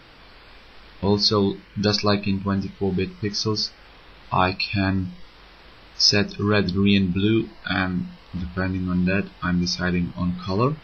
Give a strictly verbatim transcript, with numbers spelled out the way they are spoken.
Also, just like in twenty-four bit pixels, I can set red, green, blue, and depending on that I'm deciding on color.